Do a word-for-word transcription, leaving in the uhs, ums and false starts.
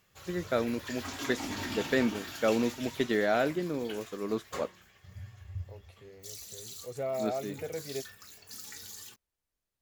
Así que cada uno como que, pues, depende. Cada uno como que lleve a alguien o, o solo los cuatro. Ok, ok. O sea, No ¿a alguien sé. te refieres